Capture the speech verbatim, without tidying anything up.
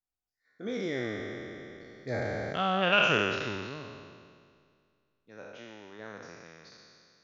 I mean, yeah. Uh, that's true. Yeah, that's true. Reality.